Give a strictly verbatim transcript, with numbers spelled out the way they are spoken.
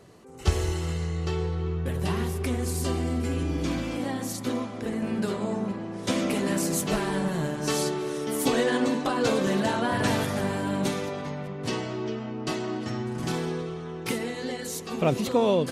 ¿Verdad que sería estupendo que las espadas fueran un palo de la baraja? Francisco